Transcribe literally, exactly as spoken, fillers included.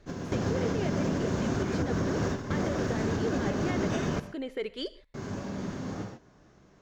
security అతనికి tip ఇచ్చినప్పుడు అతను దానిని మర్యాదగా తీసుకునేసరికి